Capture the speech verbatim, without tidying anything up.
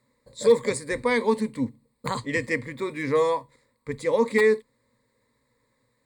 Sauf que c'était pas un gros toutou. Ah. Il était plutôt du genre petit roquet.